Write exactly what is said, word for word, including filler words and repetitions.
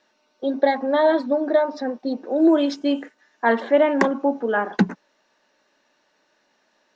impregnades d'un gran sentit humorístic, el feren molt popular.